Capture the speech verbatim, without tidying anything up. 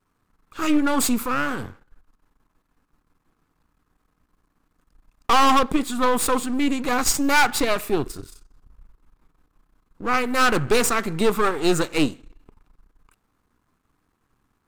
How you know she fine? All her pictures on social media got Snapchat filters. Right now, the best I could give her is an eight.